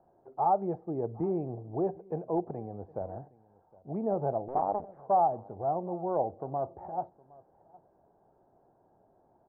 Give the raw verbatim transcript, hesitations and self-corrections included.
obviously a being with an opening in the center. We know that a lot of tribes around the world from our past